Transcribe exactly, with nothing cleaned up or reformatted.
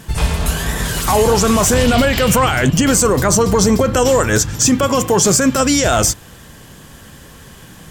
Ahorros de almacén en American Fry. Lléveselo a casa hoy por cincuenta dólares, sin pagos por sesenta días.